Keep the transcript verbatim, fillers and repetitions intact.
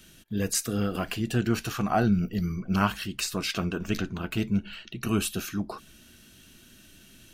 Letztere Rakete dürfte von allen im Nachkriegsdeutschland entwickelten Raketen die größte Flug-